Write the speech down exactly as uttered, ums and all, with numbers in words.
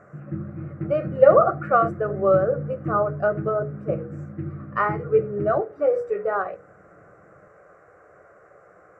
They blow across the world without a birthplace and with no place to die.